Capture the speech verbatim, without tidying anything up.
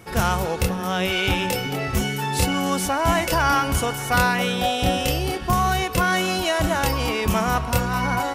ก้าวไปสู่สายทางสดใส